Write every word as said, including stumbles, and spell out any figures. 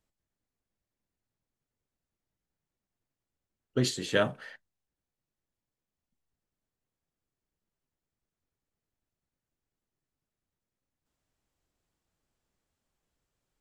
Richtig, ja.